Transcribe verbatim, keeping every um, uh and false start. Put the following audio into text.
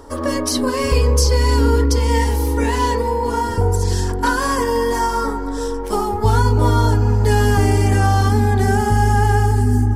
Between two different worlds, I long for one more night on earth.